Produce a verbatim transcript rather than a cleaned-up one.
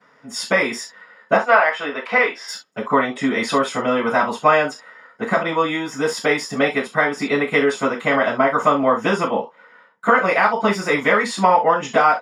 space. That's not actually the case. According to a source familiar with Apple's plans, the company will use this space to make its privacy indicators for the camera and microphone more visible. Currently, Apple places a very small orange dot